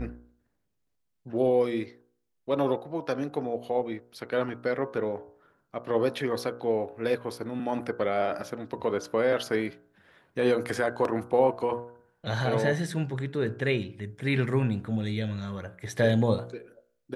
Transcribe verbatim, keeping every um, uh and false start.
Voy, bueno, lo ocupo también como hobby, sacar a mi perro, pero aprovecho y lo saco lejos en un monte para hacer un poco de esfuerzo y, y ahí aunque sea corre un poco, Ajá, o sea, pero haces un poquito de trail, de trail running, como le llaman ahora, que está de de, moda.